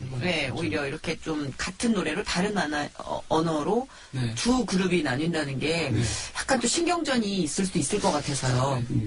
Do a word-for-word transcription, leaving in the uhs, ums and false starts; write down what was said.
네, 오히려 이렇게 좀 같은 노래로 다른 만화, 어, 언어로 네. 두 그룹이 나뉜다는 게 네. 약간 또 신경전이 있을 수도 있을 것 같아서요. 네.